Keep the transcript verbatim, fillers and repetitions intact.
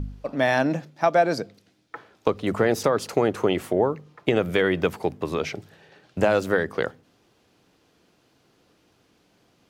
And how bad is it? Look, Ukraine starts twenty twenty-four in a very difficult position. That is very clear.